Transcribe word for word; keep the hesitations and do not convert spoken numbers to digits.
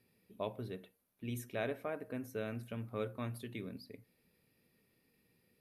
The opposite: please clarify the concerns from her constituency.